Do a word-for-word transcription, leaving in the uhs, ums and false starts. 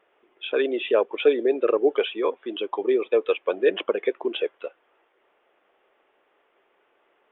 S'ha d'iniciar el procediment de revocació fins a cobrir els deutes pendents per aquest concepte.